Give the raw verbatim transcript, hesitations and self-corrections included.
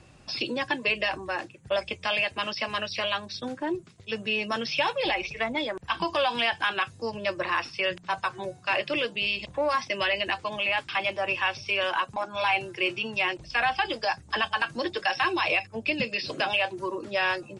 Aslinya kan beda Mbak. Kalau kita lihat manusia-manusia langsung kan lebih manusiawi lah istilahnya ya. Aku kalau ngelihat anakku punya berhasil tatap muka itu lebih puas dibandingin aku ngelihat hanya dari hasil online gradingnya. Saya rasa juga anak-anak murid juga sama ya. Mungkin lebih suka ngelihat gurunya